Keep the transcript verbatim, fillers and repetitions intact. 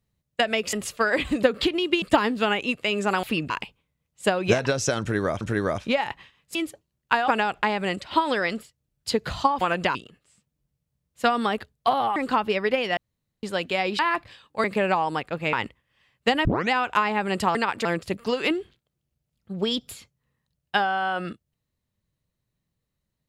that makes sense for the kidney bean times when I eat things and I feed by. So yeah. That does sound pretty rough. Pretty rough. Yeah. Since I found out I have an intolerance to coffee on a diet. So I'm like, oh, I drink coffee every day. That she's like, yeah, you should back or drink it at all. I'm like, okay, fine. Then I found out I have an intolerance not tolerance to gluten, wheat, um,